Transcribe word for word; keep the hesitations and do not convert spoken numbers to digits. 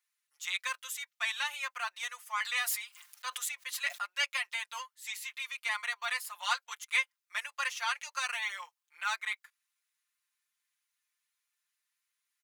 ਜੇਕਰ ਤੁਸੀਂ ਪਹਿਲਾਂ ਹੀ ਅਪਰਾਧੀਆਂ ਨੂੰ ਫੜ ਲਿਆ ਸੀ, ਤਾਂ ਤੁਸੀਂ ਪਿਛਲੇ ਅੱਧੇ ਘੰਟੇ ਤੋਂ ਸੀ ਸੀ ਟੀ ਵੀ ਕੈਮਰੇ ਬਾਰੇ ਸਵਾਲ ਪੁੱਛ ਕੇ ਮੈਨੂੰ ਪਰੇਸ਼ਾਨ ਕਿਉਂ ਕਰ ਰਹੇ ਹੋ? ਨਾਗਰਿਕ